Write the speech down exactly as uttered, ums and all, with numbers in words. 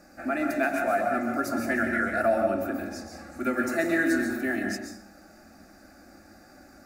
My name is Matt Schweid, and I'm a personal trainer here at All in One Fitness. With over ten years of experience,